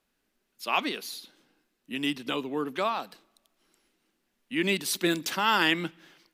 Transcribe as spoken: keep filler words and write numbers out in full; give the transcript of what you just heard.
It's obvious. You need to know the Word of God. You need to spend time